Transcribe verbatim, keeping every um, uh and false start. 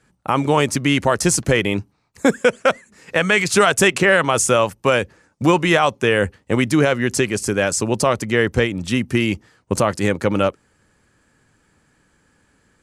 I'm going to be participating and making sure I take care of myself. But we'll be out there, and we do have your tickets to that. So we'll talk to Gary Payton, G P. We'll talk to him coming up.